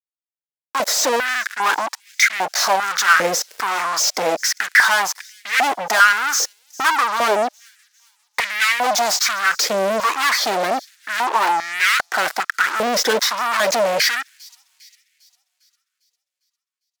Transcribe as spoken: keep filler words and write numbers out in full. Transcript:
It's so important to apologize for your mistakes because what it does, number one, acknowledges to your team that you're human. You are not perfect by any stretch of the imagination.